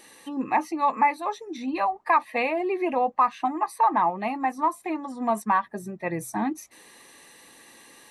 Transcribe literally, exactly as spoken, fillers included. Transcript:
Sim, assim, ho mas hoje em dia o café ele virou paixão nacional, né, mas nós temos umas marcas interessantes